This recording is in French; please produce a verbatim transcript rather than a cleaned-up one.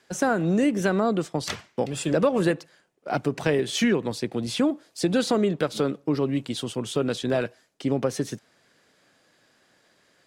C'est un examen de français. Bon, d'abord, vous êtes à peu près sûr dans ces conditions. C'est deux cent mille personnes aujourd'hui qui sont sur le sol national qui vont passer cette...